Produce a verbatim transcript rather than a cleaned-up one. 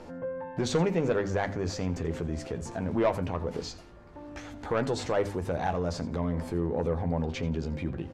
There's so many things that are exactly the same today for these kids, and we often talk about this. Parental strife with an adolescent going through all their hormonal changes in puberty.